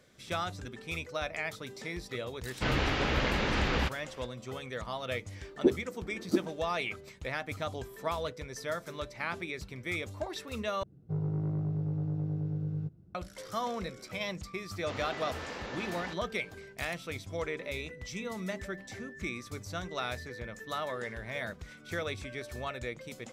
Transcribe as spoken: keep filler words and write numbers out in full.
Shots of the bikini-clad Ashley Tisdale with her French while enjoying their holiday on the beautiful beaches of Hawaii. The happy couple frolicked in the surf and looked happy as can be. Of course, we know how toned and tan Tisdale got while we weren't looking. Ashley sported a geometric two-piece with sunglasses and a flower in her hair. Surely she just wanted to keep it